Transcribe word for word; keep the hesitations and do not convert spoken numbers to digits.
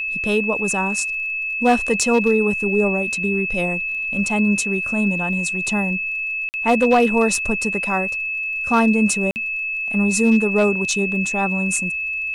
He paid what was asked, left the tilbury with the wheelwright to be repaired, intending to reclaim it on his return, had the white horse put to the cart, climbed into it, and resumed the road which he had been travelling since